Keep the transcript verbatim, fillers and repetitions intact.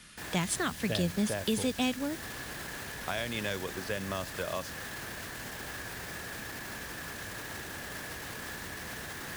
That's not forgiveness, There- is it, Edward? I only know what the Zen master asked.